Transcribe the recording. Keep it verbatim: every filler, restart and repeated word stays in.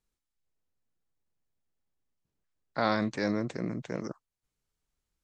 Ah, entiendo, entiendo, entiendo.